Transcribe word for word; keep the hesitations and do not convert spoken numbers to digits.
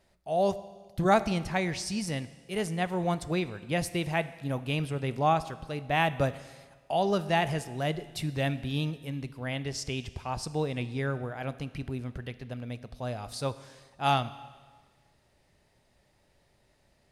all throughout the entire season, it has never once wavered. Yes, they've had, you know, games where they've lost or played bad, but all of that has led to them being in the grandest stage possible in a year where I don't think people even predicted them to make the playoffs. So, um,